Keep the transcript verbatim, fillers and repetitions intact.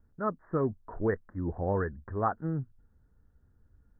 Not so quick, you horrid glutton.